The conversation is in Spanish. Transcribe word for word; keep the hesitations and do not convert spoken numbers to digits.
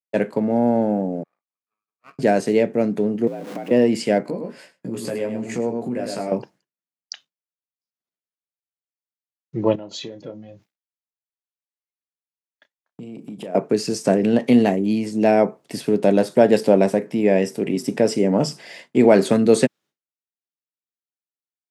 como ya sería de pronto un lugar paradisíaco. Me gustaría mucho Curazao. Buena opción también. Y, y ya pues estar en la, en la isla, disfrutar las playas, todas las actividades turísticas y demás. Igual son dos